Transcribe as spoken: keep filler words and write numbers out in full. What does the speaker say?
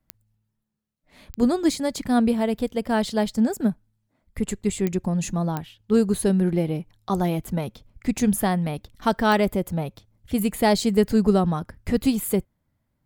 Bunun dışına çıkan bir hareketle karşılaştınız mı? Küçük düşürücü konuşmalar, duygu sömürüleri, alay etmek, küçümsenmek, hakaret etmek, fiziksel şiddet uygulamak, kötü hissetmek.